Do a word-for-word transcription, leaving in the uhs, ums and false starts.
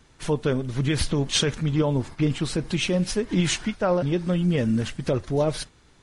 kwotę dwudziestu trzech milionów pięciuset tysięcy i szpital jednoimienny, szpital puławski.